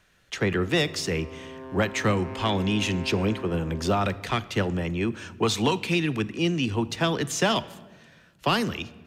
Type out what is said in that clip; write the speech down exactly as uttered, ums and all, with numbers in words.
Trader Vic's, a retro Polynesian joint with an exotic cocktail menu, was located within the hotel itself. Finally,